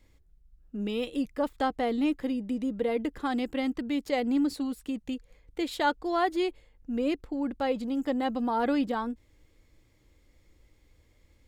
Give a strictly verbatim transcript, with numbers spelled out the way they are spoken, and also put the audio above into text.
में इक हफ्ता पैह्लें खरीदी दी ब्रैड्ड खाने परैंत्त बेचैनी मसूस कीती ते शक्क होआ जे में फूड पाइजनिंग कन्नै बमार होई जाङ।